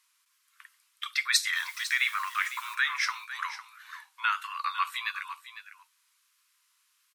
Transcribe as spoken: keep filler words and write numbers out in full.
Tutti questi enti derivano dal Convention Bureau, nato alla fine della fine del